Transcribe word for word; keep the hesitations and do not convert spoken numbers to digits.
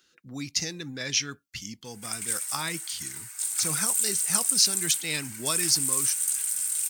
we tend to measure people by their I Q. So help me, help us understand what is emotion.